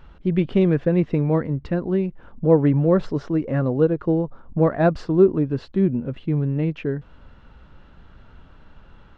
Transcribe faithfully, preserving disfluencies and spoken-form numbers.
He became, if anything, more intently, more remorselessly analytical, more absolutely the student of human nature.